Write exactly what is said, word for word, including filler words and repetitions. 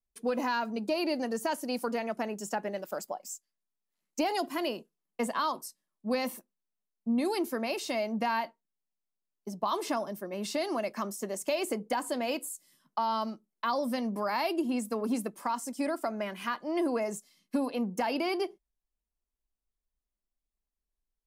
would have negated the necessity for Daniel Penny to step in in the first place. Daniel Penny is out with new information that is bombshell information when it comes to this case. It decimates um, Alvin Bragg. He's the he's the prosecutor from Manhattan who is who indicted